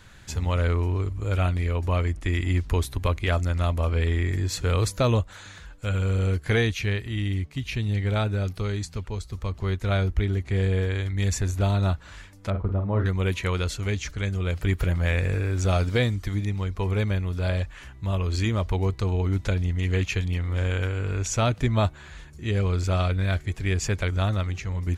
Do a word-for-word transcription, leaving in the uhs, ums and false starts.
se moraju ranije obaviti i postupak javne nabave i sve ostalo. E, kreće i kićenje grada, ali to je isto postupak koji traje otprilike mjesec dana, tako da možemo reći evo da su već krenule pripreme za advent. Vidimo i po vremenu da je malo zima, pogotovo u jutarnjim i večernjim e, satima, i evo za nekakvih tridesetak dana mi ćemo biti